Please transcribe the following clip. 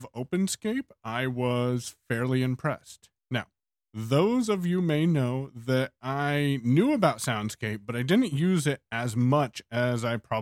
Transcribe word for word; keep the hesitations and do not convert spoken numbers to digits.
OpenScape, I was fairly impressed. Now, those of you may know that I knew about Soundscape, but I didn't use it as much as I probably